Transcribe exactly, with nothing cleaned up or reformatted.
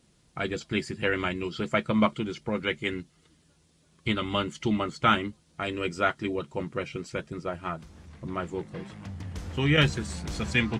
I just place it here in my notes. So if I come back to this project in in a month, two months time, I know exactly what compression settings I had on my vocals. So yes, it's, it's a simple